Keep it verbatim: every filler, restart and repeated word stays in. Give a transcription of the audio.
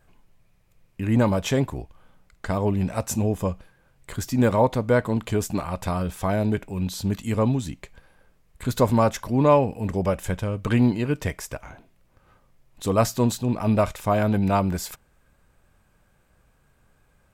Irina Matschenko, Caroline Atzenhofer, Christine Rauterberg und Kirsten Ahrtal feiern mit uns mit ihrer Musik. Christoph Marsch-Grunau und Robert Vetter bringen ihre Texte ein. So lasst uns nun Andacht feiern im Namen des